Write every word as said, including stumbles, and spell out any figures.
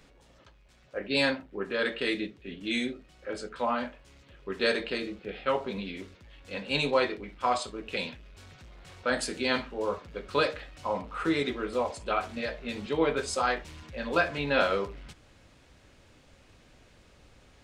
Again, we're dedicated to you as a client. We're dedicated to helping you in any way that we possibly can. Thanks again for the click on creative results dot net. Enjoy the site and let me know